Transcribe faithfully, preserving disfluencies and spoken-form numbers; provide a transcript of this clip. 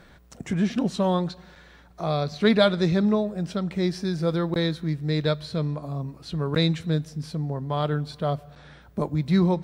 Traditional songs, uh, straight out of the hymnal in some cases. Other ways we've made up some, um, some arrangements and some more modern stuff. But we do hope